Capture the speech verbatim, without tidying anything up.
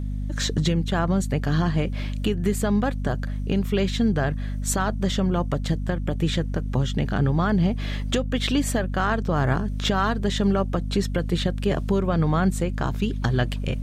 Gym Chalmers ने कहा है कि दिसंबर तक इन्फ्लेशन दर सात दशमलव पचहत्तर प्रतिशत तक पहुंचने का अनुमान है, जो पिछली सरकार द्वारा चार दशमलव पच्चीस प्रतिशत के पूर्वानुमान से काफी अलग है।